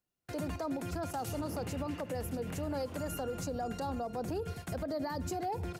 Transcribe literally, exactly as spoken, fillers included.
अतिरिक्त मुख्य शासन सचिव प्रेसमिट जून एक सरुछि लॉकडाउन अवधि एपटे राज्य में